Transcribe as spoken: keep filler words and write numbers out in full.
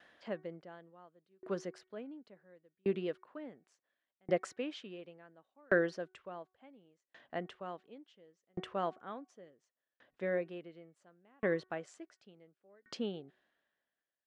have been done while the Duke was explaining to her the beauty of quints and expatiating on the horrors of twelve pennies and twelve inches and twelve ounces, variegated in some matters by sixteen and fourteen.